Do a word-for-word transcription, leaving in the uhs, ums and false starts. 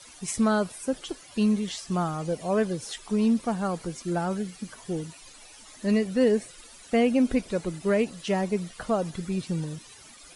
He smiled such a fiendish smile that Oliver screamed for help as loud as he could, and at this Fagin picked up a great jagged club to beat him with.